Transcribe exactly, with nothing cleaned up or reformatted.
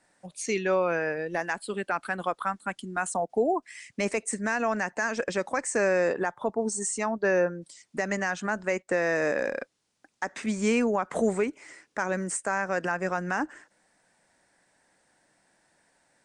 Tu sais, là, euh, la nature est en train de reprendre tranquillement son cours. Mais effectivement, là, on attend. Je, je crois que ce, la proposition de, d'aménagement devait être euh, appuyée ou approuvée par le ministère de l'Environnement.